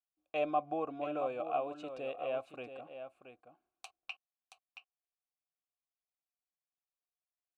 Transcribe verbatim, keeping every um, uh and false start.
e mabor moloyo aoche te e Afrika.